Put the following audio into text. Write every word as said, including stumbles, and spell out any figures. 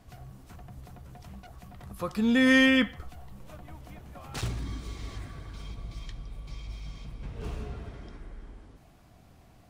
A fucking leap!